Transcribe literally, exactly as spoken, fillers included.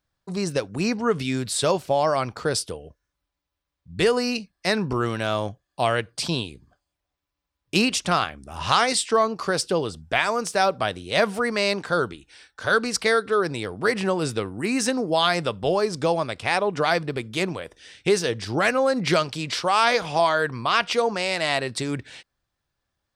movies that we've reviewed so far on Crystal, Billy and Bruno are a team. Each time, the high-strung Crystal is balanced out by the everyman Kirby. Kirby's character in the original is the reason why the boys go on the cattle drive to begin with. His adrenaline junkie, try-hard, macho man attitude